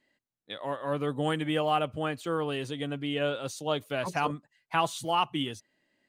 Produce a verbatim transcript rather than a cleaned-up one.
Are, are there going to be a lot of points early? Is it going to be a, a slugfest? How how sloppy is it?